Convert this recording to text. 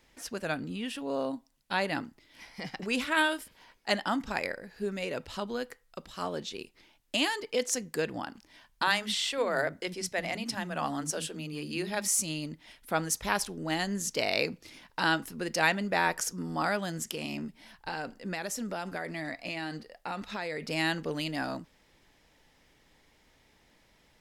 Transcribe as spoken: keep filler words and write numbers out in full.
with an unusual item. We have an umpire who made a public apology, and it's a good one. I'm sure if you spend any time at all on social media, you have seen from this past Wednesday um, with the Diamondbacks Marlins game, uh, Madison Bumgarner and umpire Dan Bellino